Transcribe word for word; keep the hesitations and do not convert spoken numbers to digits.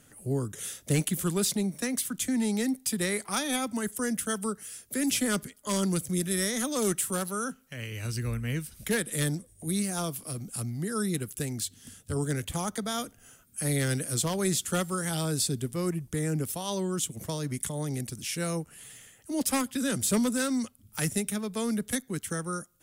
org. Thank you for listening. Thanks for tuning in today. I have my friend Trevor Vinchamp on with me today. Hello, Trevor. Hey, how's it going, Maeve? Good. And we have a, a myriad of things that we're going to talk about. And as always, Trevor has a devoted band of followers who will probably be calling into the show. And we'll talk to them. Some of them, I think, have a bone to pick with Trevor.